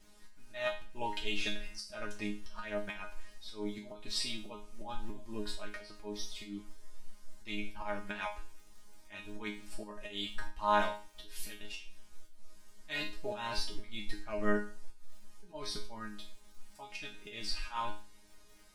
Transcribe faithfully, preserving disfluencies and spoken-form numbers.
map location instead of the entire map. So you want to see what one room looks like as opposed to the entire map, and wait for a compile to finish. And last, we need to cover the most important function is how